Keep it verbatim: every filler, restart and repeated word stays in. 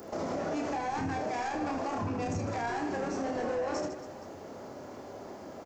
kita akan mengkombinasikan terus menerus